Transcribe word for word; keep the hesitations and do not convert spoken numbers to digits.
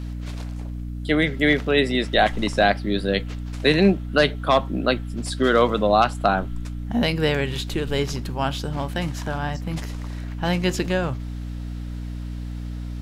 Can we can we please use Yakety Sax music? They didn't like copy like screw it over the last time. I think they were just too lazy to watch the whole thing, so I think I think it's a go.